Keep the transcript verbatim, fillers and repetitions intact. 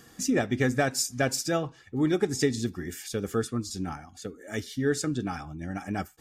I see that because that's that's still, when we look at the stages of grief, so the first one's denial. So I hear some denial in there, and, I, and I've